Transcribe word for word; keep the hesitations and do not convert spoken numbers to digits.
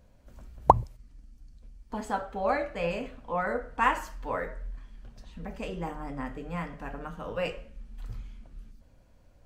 Pasaporte or passport. Siyempre, kailangan natin yan para makauwi.